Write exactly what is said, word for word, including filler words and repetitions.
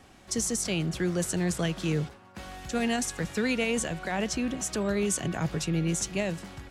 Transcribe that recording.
to sustain through listeners like you. Join us for three days of gratitude, stories, and opportunities to give.